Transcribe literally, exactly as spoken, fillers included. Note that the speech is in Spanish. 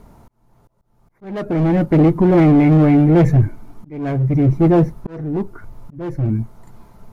Fue la primera película en lengua inglesa de las dirigidas por Luc Besson.